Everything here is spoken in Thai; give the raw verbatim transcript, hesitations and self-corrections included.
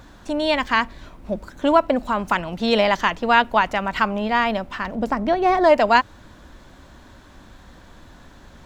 ที่นี่นะคะผมเรียกว่าเป็นความฝันของพี่เลยล่ะค่ะที่ว่ากว่าจะมาทำนี้ได้เนี่ยผ่านอุปสรรคเยอะแยะเลยแต่ว่า